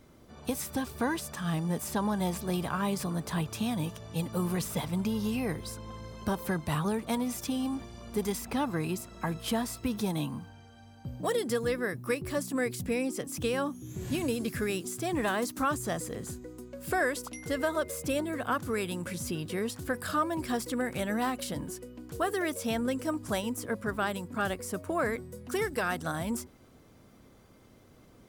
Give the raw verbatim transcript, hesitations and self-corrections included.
It's the first time that someone has laid eyes on the Titanic in over seventy years. But for Ballard and his team, the discoveries are just beginning. Want to deliver a great customer experience at scale? You need to create standardized processes. First, develop standard operating procedures for common customer interactions. Whether it's handling complaints or providing product support, clear guidelines